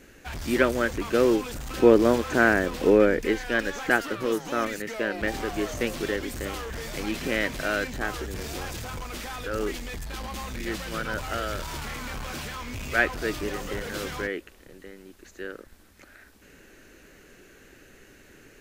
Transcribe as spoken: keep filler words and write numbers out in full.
you don't want it to go for a long time, or it's gonna stop the whole song and it's gonna mess up your sync with everything, and you can't uh, tap it anymore. So you just wanna uh, right click it and then it'll break, and then you can still